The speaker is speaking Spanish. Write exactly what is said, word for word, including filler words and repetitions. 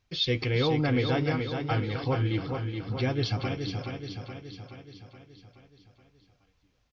Se creó se una creó medalla, medalla al mejor libro, ya desaparecida.